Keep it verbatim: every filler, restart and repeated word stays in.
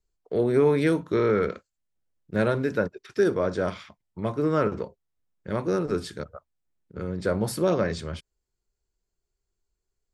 お行儀よく並んでたんで、例えば、じゃあ、マクドナルド。マクドナルドと違うな。うん、じゃあ、モスバーガーにしましょ